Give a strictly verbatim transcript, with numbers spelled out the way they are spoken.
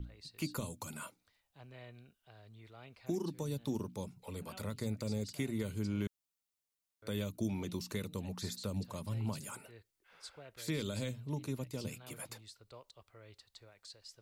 Kaukana. Urpo ja Turpo olivat rakentaneet kirjahyllyä ja kummituskertomuksista mukavan majan. Siellä he lukivat ja leikkivät.